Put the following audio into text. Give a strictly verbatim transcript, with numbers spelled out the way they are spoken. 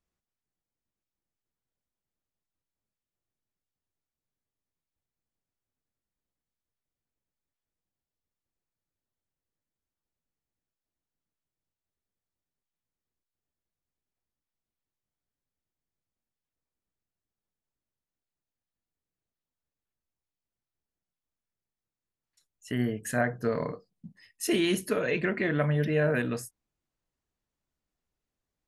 Sí, exacto. Sí, esto, eh, creo que la mayoría de los